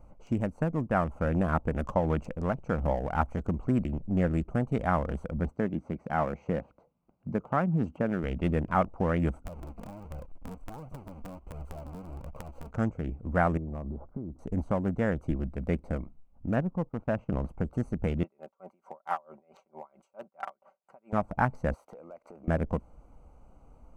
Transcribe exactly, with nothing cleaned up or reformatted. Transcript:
She had settled down for a nap in a college lecture hall after completing nearly twenty hours of a thirty-six hour shift. The crime has generated an outpouring of public anger, with thousands of doctors and women across the country rallying on the streets in solidarity with the victim. Medical professionals participated in a twenty-four hour nationwide shutdown, cutting off access to elective medical